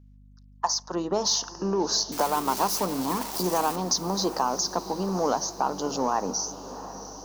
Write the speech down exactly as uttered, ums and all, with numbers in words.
Es prohibeix l'ús de la megafonia i d'elements musicals que puguin molestar els usuaris.